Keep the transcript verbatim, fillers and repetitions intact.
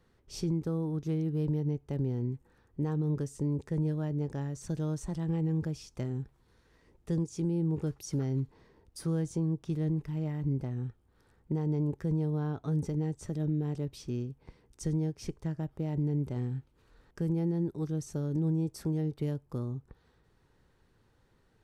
신도 우리를 외면했다면 남은 것은 그녀와 내가 서로 사랑하는 것이다. 등짐이 무겁지만 주어진 길은 가야 한다. 나는 그녀와 언제나처럼 말없이 저녁 식탁 앞에 앉는다. 그녀는 울어서 눈이 충혈되었고